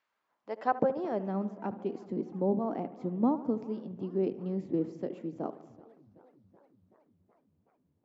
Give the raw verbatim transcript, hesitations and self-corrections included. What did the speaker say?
The company announced updates to its mobile app to more closely integrate news with search results.